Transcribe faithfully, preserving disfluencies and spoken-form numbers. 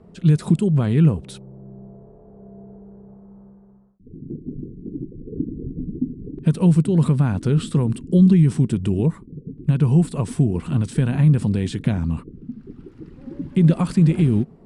Let goed op waar je loopt. Het overtollige water stroomt onder je voeten door naar de hoofdafvoer aan het verre einde van deze kamer. In de achttiende eeuw